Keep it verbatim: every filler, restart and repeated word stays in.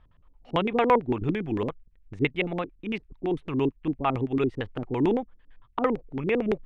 শনিবাৰৰ গধূলিবোৰত যেতিয়া মই ইষ্ট কোষ্ট ৰোডটো পাৰ হ'বলৈ চেষ্টা কৰোঁ আৰু কোনেও মোক